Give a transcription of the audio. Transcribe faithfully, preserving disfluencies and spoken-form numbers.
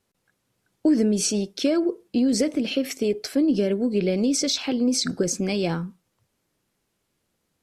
Udem-is yekkaw, yuza-t lḥift yeṭṭfen gar wuglan-is acḥal n yiseggasen aya.